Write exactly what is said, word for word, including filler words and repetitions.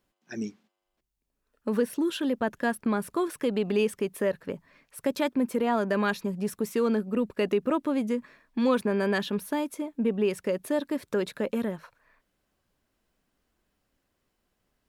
Аминь. Вы слушали подкаст Московской Библейской Церкви. Скачать материалы домашних дискуссионных групп к этой проповеди можно на нашем сайте библейская церковь точка эр эф.